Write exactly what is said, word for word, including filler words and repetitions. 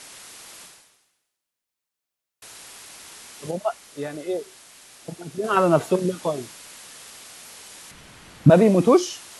طب هم يعني ايه؟ هم قافلين على نفسهم ليه طيب؟ ما بيموتوش؟